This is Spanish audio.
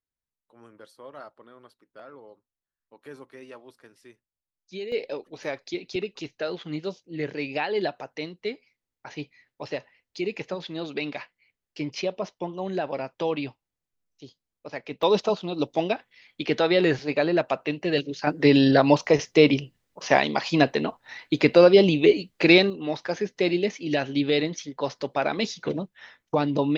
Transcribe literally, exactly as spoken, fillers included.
como inversor a poner un hospital o, o qué es lo que ella busca en sí? Quiere, o o sea, quiere, quiere que Estados Unidos le regale la patente, así, o sea, quiere que Estados Unidos venga, que en Chiapas ponga un laboratorio, sí, o sea, que todo Estados Unidos lo ponga y que todavía les regale la patente del gusa- de la mosca estéril, o sea, imagínate, ¿no? Y que todavía libe- creen moscas estériles y las liberen sin costo para México, ¿no? Cuando